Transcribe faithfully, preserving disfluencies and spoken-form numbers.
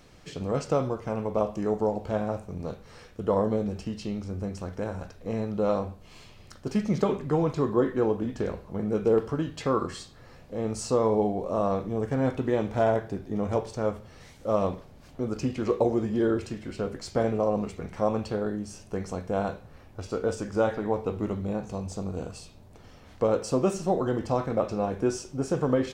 And the rest of them are kind of about the overall path and the, the Dharma and the teachings and things like that. And uh, the teachings don't go into a great deal of detail. I mean, they're, they're pretty terse. And so, uh, you know, they kind of have to be unpacked. It, you know, helps to have, uh, you know, the teachers over the years, teachers have expanded on them. There's been commentaries, things like that. That's, to, that's exactly what the Buddha meant on some of this. But, so this is what we're going to be talking about tonight. This, this information